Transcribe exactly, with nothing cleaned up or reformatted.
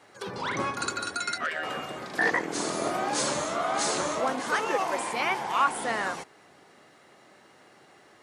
one hundred percent awesome!